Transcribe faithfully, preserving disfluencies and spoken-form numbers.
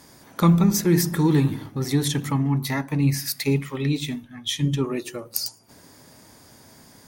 Compulsory schooling was used to promote Japanese state religion and Shinto rituals.